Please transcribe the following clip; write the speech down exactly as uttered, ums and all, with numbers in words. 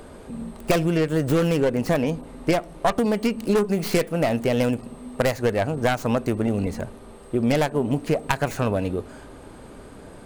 क्याल्कुलेटरले जोड्ने गरिन्छ नि त्यहाँ अटोमेटिक इलेक्ट्रोनिक सेट पनि हामी त्यहाँ ल्याउने प्रयास गरिरहेछौँ जहाँसम्म त्यो पनि हुनेछ। यो मेलाको मुख्य आकर्षण भनेको